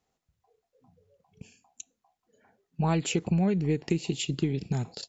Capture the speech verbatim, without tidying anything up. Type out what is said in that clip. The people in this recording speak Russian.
мальчик мой две тысячи девятнадцать